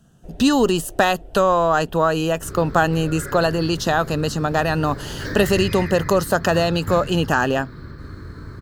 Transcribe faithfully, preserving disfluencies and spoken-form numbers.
più rispetto ai tuoi ex compagni di scuola del liceo che invece magari hanno preferito un percorso accademico in Italia?